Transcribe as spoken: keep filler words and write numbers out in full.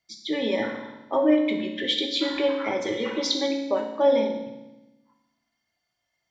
Stuya, were to be prostituted as a replacement for Colleen.